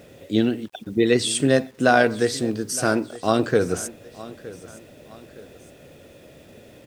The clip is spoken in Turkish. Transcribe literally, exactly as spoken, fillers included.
Birleşmiş Milletler'de şimdi sen Ankara'dasın.